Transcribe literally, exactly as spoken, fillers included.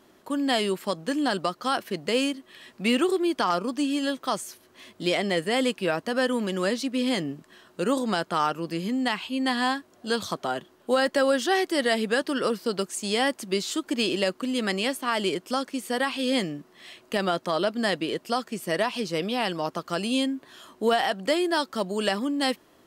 كنا يفضلن البقاء في الدير برغم تعرضه للقصف، لأن ذلك يعتبر من واجبهن رغم تعرضهن حينها للخطر. وتوجهت الراهبات الأرثوذكسيات بالشكر إلى كل من يسعى لإطلاق سراحهن، كما طالبنا بإطلاق سراح جميع المعتقلين وأبدينا قبولهن